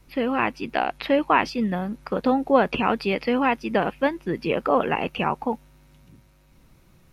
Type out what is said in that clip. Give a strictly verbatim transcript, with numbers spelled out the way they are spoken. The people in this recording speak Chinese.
催化剂的催化性能可通过调节催化剂的分子结构来调控。